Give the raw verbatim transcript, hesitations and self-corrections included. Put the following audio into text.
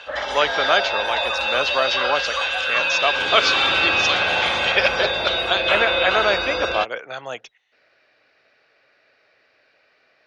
Like the Nitro, like it's mesmerizing to watch. Like, I can't stop watching it. It's like, I, and, and then I think about it, and I'm like,